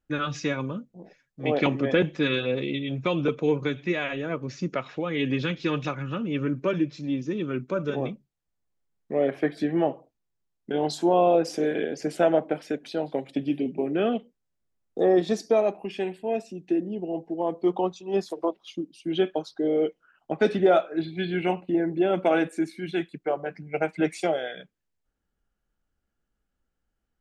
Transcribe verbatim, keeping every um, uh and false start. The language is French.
financièrement, mais qui Ouais, ont mais peut-être euh, une forme de pauvreté ailleurs aussi parfois. Il y a des gens qui ont de l'argent, mais ils veulent pas l'utiliser, ils veulent pas ouais, donner. ouais, effectivement. Mais en soi, c'est, c'est ça ma perception, comme je t'ai dit, de bonheur. Et j'espère la prochaine fois, si tu es libre, on pourra un peu continuer sur d'autres su- sujets parce que, en fait, il y a, je suis du genre qui aime bien parler de ces sujets qui permettent une réflexion. Et